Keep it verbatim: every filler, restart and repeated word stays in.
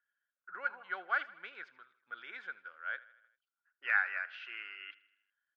Rowan, your wife May is Ma- Malaysian though, right? Yeah, yeah, she